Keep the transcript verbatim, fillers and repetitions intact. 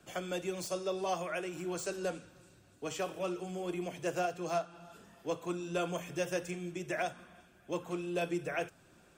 محمد صلى الله عليه وسلم: وشر الأمور محدثاتها، وكل محدثة بدعة، وكل بدعة